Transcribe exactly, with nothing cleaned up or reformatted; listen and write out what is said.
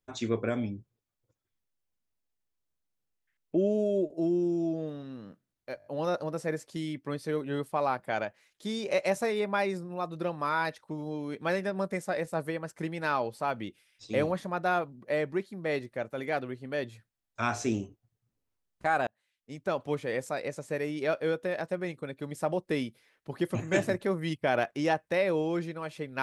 ativa para mim. O, o, é, uma, uma das séries que provavelmente eu, eu ia falar, cara, que é- essa aí é mais no lado dramático, mas ainda mantém essa, essa veia mais criminal, sabe? É Sim. uma chamada é, Breaking Bad, cara, tá ligado? Breaking Bad? Ah, sim. Cara, então, poxa, essa, essa série aí, eu, eu até, até brinco, né, que eu me sabotei, porque foi a primeira série que eu vi, cara, e até hoje não achei